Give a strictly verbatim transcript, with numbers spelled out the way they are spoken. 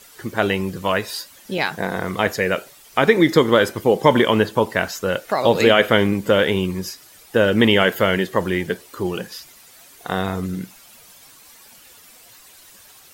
compelling device. Yeah. Um, I'd say that, I think we've talked about this before, probably on this podcast, that probably. Of the iPhone thirteens, the mini iPhone is probably the coolest. Um,